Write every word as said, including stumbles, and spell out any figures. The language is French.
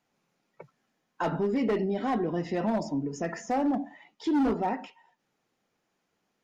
Abreuvé d'admirables références anglo-saxonnes, Kim Novak